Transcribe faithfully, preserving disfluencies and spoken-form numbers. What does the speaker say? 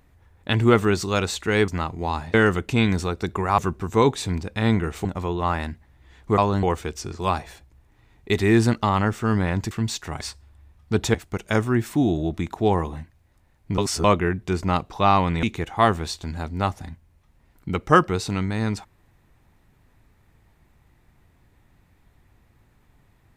And whoever is led astray is not wise. The air of a king is like the growl that provokes him to anger of a lion, who howling forfeits his life. It is an honor for a man to from strife, but, but every fool will be quarreling. The sluggard does not plow in the week at harvest and have nothing. The purpose in a man's